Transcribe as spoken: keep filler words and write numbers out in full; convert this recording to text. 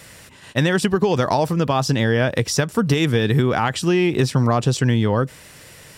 And they were super cool. They're all from the Boston area, except for David, who actually is from Rochester, New York.